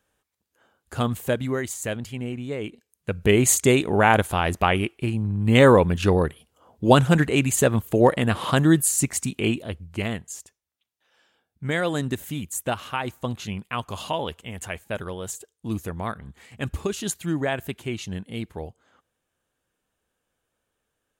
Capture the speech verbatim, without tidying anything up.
Come February seventeen eighty-eight, the Bay State ratifies by a narrow majority, one hundred eighty-seven for and one hundred sixty-eight against. Maryland defeats the high-functioning alcoholic anti-federalist Luther Martin and pushes through ratification in April,